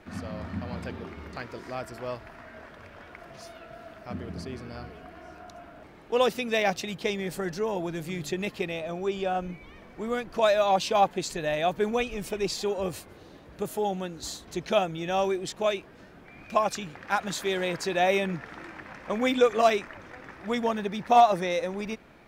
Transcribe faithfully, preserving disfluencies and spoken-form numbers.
So I want to take the, thank the lads as well. Just happy with the season now. Well, I think they actually came here for a draw with a view to nicking it, and we um, we weren't quite at our sharpest today. I've been waiting for this sort of performance to come. You know, it was quite party atmosphere here today, and and we looked like we wanted to be part of it, and we did.